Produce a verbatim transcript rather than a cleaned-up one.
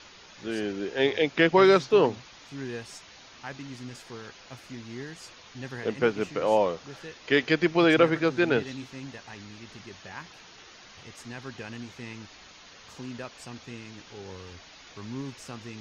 Sí, sí. ¿En, ¿En qué juegas tú? Through this. I've been using this for a few years. Never had any issues oh. with it. ¿Qué, ¿Qué tipo de gráficas tienes? Anything that I needed to get back. It's never done anything, cleaned up something or removed something